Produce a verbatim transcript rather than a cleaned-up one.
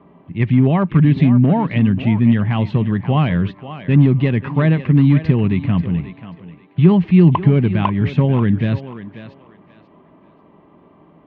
If you are producing more energy than your household requires, then you'll get a credit from the utility company. You'll feel good about your solar investment.